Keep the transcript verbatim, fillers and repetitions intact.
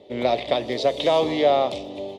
La alcaldesa Claudia